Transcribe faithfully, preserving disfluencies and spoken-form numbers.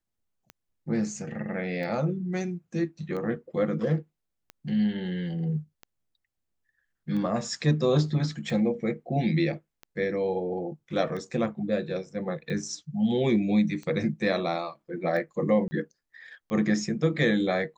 Pues realmente que yo recuerde, mm, más que todo estuve escuchando fue cumbia, pero claro, es que la cumbia allá es, de ma- es muy, muy diferente a la, pues, la de Colombia, porque siento que la de